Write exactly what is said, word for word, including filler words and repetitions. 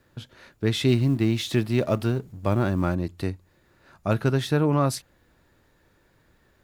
ve şeyhin değiştirdiği adı bana emanetti. Arkadaşları onu asker